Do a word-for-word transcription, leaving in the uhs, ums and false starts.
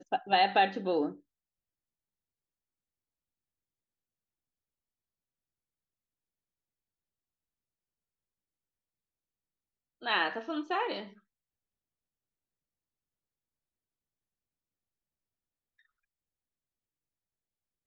Vai a parte boa. Ah, tá falando sério?